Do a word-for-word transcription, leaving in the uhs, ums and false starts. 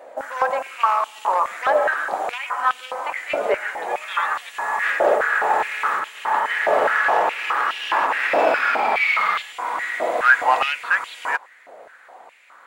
Boarding call for London, flight number sixty-six. nine one nine six.